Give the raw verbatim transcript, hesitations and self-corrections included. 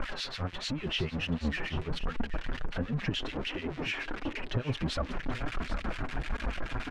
What to see a change in an interesting change. It tells me something.